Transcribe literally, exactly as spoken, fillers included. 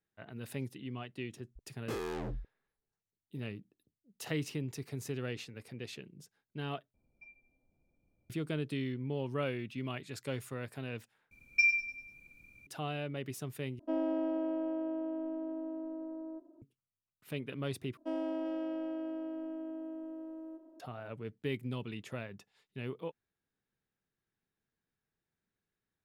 and the things that you might do to, to kind of, you know, take into consideration the conditions. Now, if you're going to do more road, you might just go for a kind of tyre, maybe something. I think that most people tyre with big knobbly tread, you know,